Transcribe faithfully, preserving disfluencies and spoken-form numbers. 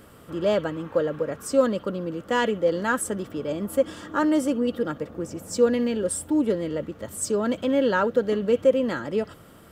di Levan, in collaborazione con i militari del NASA di Firenze, hanno eseguito una perquisizione nello studio, nell'abitazione e nell'auto del veterinario